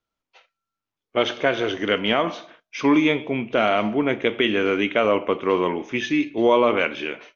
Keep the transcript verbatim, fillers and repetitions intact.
Les cases gremials solien comptar amb una capella dedicada al patró de l'ofici o a la Verge.